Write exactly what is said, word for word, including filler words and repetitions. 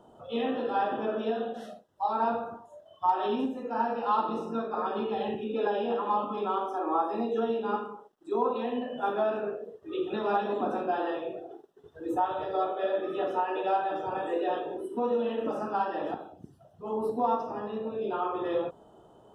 And गायब कर दिया और अब हारीन से कहा कि आप इस कहानी का एंड लिख के लाइए, हम आपको इनाम सरवा देंगे, जो इनाम जो एंड अगर लिखने वाले को पसंद आ जाएगी। तो मिसाल के तौर पे किसी अफसाना निगार ने अफसाना भेजा है, उसको जो एंड पसंद आ जाएगा तो उसको आप समझिए कोई इनाम मिलेगा।